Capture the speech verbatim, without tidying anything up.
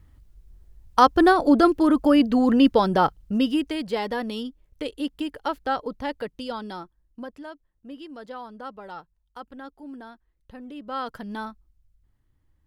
अपना उधमपुर कोई दूर निं पौंदा मिगी ते जैदा नेईं ते इक इक हफ्ता उत्थै कट्टी औन्नां मतलब मिगी मजा औंदा बड़ा अपना घुमना ठंडी ब्हाऽ खन्ना